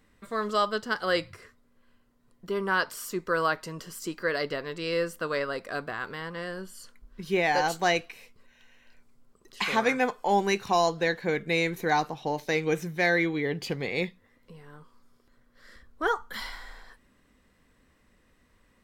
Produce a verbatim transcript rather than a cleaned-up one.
uniforms all the time. Like, they're not super locked into secret identities the way, like, a Batman is. Yeah, That's... like, sure. having them only called their code name throughout the whole thing was very weird to me. Yeah. Well,